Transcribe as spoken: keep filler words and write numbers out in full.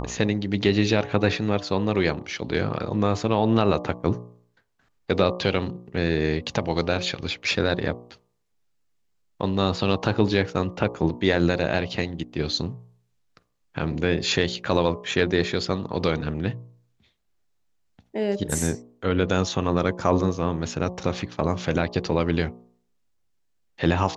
Senin gibi gececi arkadaşın varsa onlar uyanmış oluyor. Ondan sonra onlarla takıl. Ya da atıyorum eee, kitap oku, ders çalış, bir şeyler yap. Ondan sonra takılacaksan takıl, bir yerlere erken gidiyorsun. Hem de şey, kalabalık bir şehirde yaşıyorsan o da önemli. Yani Evet. öğleden sonralara kaldığın zaman mesela trafik falan felaket olabiliyor. Hele hafta